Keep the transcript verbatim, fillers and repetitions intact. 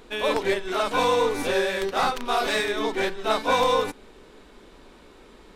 Au quai de la Fosse, Dammaré, au quai de la Fosse.